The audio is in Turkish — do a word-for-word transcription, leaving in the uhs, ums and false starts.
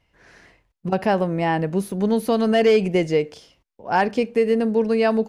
Bakalım yani bu bunun sonu nereye gidecek? O erkek dediğinin burnu yamuk